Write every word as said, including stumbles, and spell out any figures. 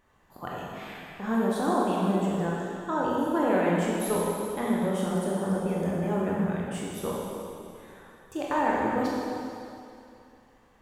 会。然后有时候我们也会觉得，哦，一定会有人去做，但很多时候最后都变得没有任何人去做。第二，如果